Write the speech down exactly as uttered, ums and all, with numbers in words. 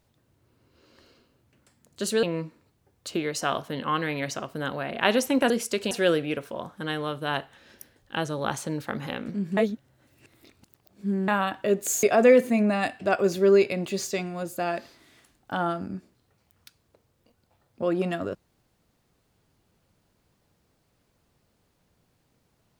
just really to yourself and honoring yourself in that way. I just think that really sticking is really beautiful. And I love that as a lesson from him. Mm-hmm. Yeah, it's the other thing that, that was really interesting was that, um, well, you know this.